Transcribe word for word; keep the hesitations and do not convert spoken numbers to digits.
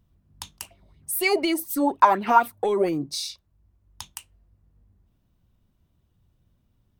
See this two and half orange.